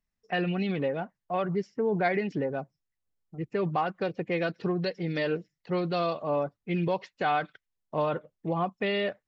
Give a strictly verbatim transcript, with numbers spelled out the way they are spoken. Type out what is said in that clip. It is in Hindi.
एलुमनी मिलेगा, और जिससे वो गाइडेंस लेगा, जिससे वो बात कर सकेगा through the email, through the inbox chat. और वहाँ पे